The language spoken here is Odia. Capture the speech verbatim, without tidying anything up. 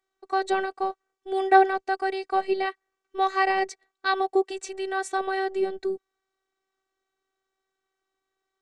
ଲୋକ ଜଣକ ମୁଣ୍ଡ ନତ କରି କହିଲା, ମହାରାଜ, ଆମକୁ କିଛି ଦିନ ସମୟ ଦିଅନ୍ତୁ।